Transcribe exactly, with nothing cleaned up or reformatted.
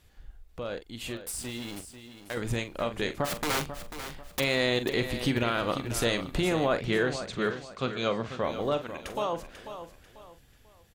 but you should see everything update properly. And if you keep an eye on the same P M light here, since we're clicking over from eleven to twelve,